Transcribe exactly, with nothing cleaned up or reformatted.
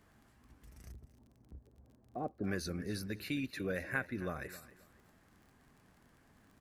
Optimism is the key to a happy life.